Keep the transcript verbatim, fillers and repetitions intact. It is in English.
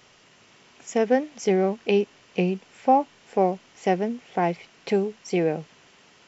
seven Zero eight eight four four seven five two Zero